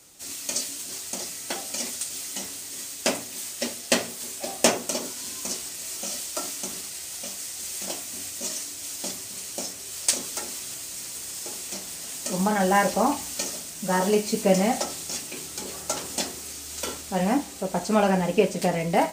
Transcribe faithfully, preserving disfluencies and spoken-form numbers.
ரொம்ப நல்லா இருக்கும் garlic chicken பாருங்க. இப்போ பச்சை மிளகாய் நறுக்கி வச்சிருக்கேன் ரெண்டு.